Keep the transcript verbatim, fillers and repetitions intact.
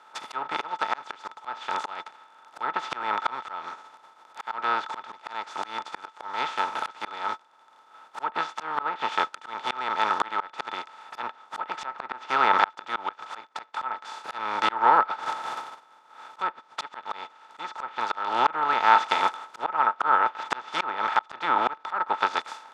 you'll be able to answer some questions like, where does helium come from? How does quantum mechanics lead to the formation of helium? What is the relationship between helium and radioactivity? And what exactly does helium have to do with plate tectonics and the aurora? Put differently, these questions are literally asking, what on earth does helium have to do with particle physics?